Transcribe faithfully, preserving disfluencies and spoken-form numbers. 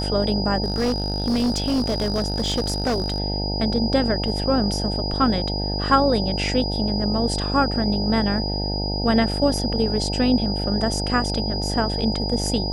Floating by the brig, he maintained that it was the ship's boat, and endeavored to throw himself upon it, howling and shrieking in the most heartrending manner, when I forcibly restrained him from thus casting himself into the sea.